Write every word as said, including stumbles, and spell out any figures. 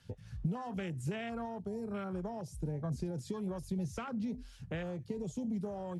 nove zero per le vostre considerazioni, i vostri messaggi. Eh, chiedo subito